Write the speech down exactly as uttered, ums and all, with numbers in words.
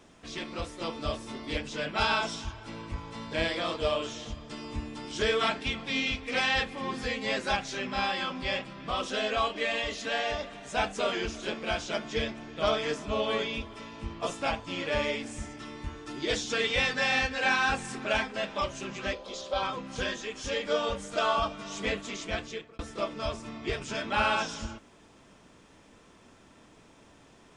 Się prosto w nos, wiem, że masz tego dość. Żyła kipi, krew, łzy nie zatrzymają mnie. Może robię źle, za co już przepraszam cię. To jest mój ostatni rejs. Jeszcze jeden raz pragnę poczuć lekki szwał, przeżyć przygód sto, śmierci śmiać się prosto w nos. Wiem, że masz